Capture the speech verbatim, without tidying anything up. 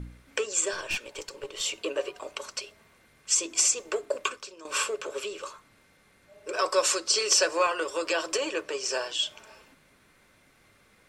paysage m'était tombé dessus et m'avait emporté. C'est, c'est beaucoup plus qu'il n'en faut pour vivre. Mais encore faut-il savoir le regarder, le paysage.